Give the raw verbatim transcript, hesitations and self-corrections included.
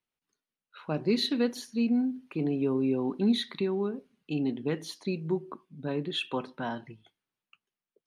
Foar dizze wedstriden kinne jo jo ynskriuwe yn it wedstriidboek by de sportbalie.